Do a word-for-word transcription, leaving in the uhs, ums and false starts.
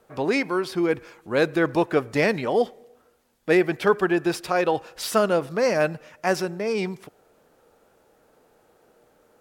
believers who had read their book of Daniel may have interpreted this title, Son of Man, as a name for